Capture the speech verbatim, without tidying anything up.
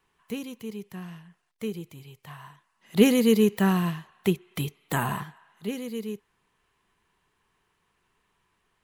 Тири-тири-та, тири-тири-та, ри-ри-ри-ри-та, ти-ти-та, ри-ри-ри-ри.